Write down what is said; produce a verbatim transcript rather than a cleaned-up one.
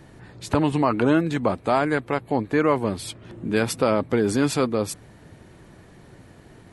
Estamos numa grande batalha para conter o avanço desta presença das